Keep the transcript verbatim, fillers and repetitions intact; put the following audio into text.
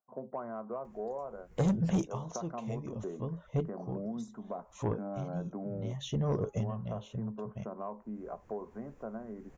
acompanhado agora and may also carry a full headquarters for any national or international profissional que aposenta, né? Ele